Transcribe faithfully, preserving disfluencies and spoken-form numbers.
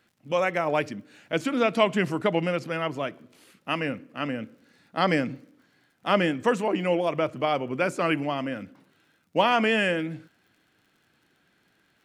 Well, that guy liked him. As soon as I talked to him for a couple of minutes, man, I was like, I'm in, I'm in, I'm in, I'm in. First of all, you know a lot about the Bible, but that's not even why I'm in. Why I'm in